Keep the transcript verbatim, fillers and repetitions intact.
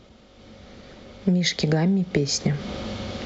мишки гамми песня